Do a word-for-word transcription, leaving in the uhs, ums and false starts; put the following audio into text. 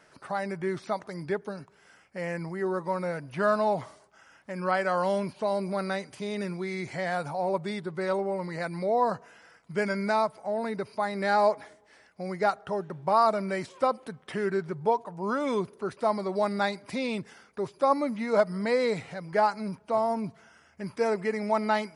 trying to do something different, and we were going to journal and write our own Psalm one nineteen, and we had all of these available, and we had more than enough, only to find out when we got toward the bottom, they substituted the book of Ruth for some of the one nineteen. So some of you have may have gotten Psalms instead of getting one nineteen.